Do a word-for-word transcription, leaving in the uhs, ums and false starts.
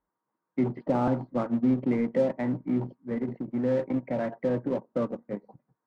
It starts one week later and is very similar in character to Oktoberfest.